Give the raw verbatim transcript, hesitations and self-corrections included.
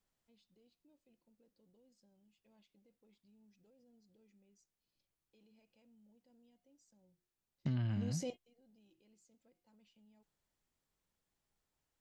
Mas desde que meu filho completou dois anos, eu acho que depois de uns dois anos e dois meses, ele requer muito a minha atenção. No Uhum. sentido de, ele sempre vai estar mexendo em algo.